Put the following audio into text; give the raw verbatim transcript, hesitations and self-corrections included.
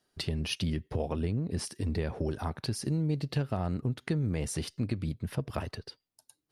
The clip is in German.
Tienstiel-Porling ist in der Holarktis in mediterranen und gemäßigten Gebieten verbreitet.